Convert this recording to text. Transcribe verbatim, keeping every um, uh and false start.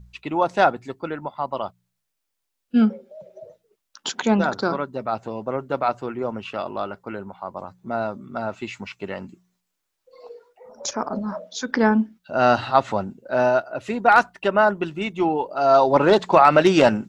بشكل هو ثابت لكل المحاضرات. امم شكرا دكتور. برد ابعثه برد ابعثه اليوم ان شاء الله لكل المحاضرات، ما ما فيش مشكله عندي ان شاء الله. شكرا. آه عفوا. آه في بعثت كمان بالفيديو، آه وريتكم عمليا